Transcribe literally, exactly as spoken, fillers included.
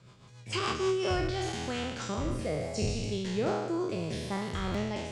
Top three or just plain concepts to keeping your food in a sunny island like